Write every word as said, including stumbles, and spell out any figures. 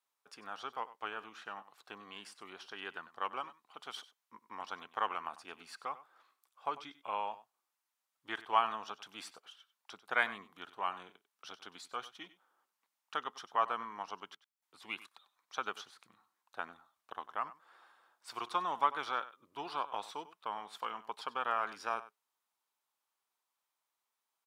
na żywo pojawił się w tym miejscu jeszcze jeden problem, chociaż może nie problem, a zjawisko. Chodzi o wirtualną rzeczywistość, czy trening wirtualnej rzeczywistości, czego przykładem może być Zwift, przede wszystkim ten program. Zwrócono uwagę, że dużo osób tą swoją potrzebę realizacji